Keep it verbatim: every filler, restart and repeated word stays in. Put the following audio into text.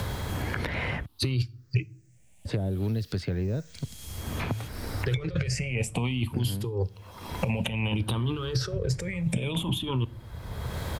Sí, sí. O sea, ¿alguna especialidad? Te cuento que sí, estoy justo uh-huh. como que en el camino a eso, estoy entre dos opciones.